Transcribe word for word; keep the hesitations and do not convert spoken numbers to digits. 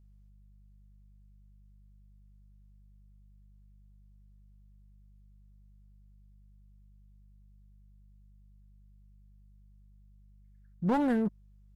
Bu mümkün.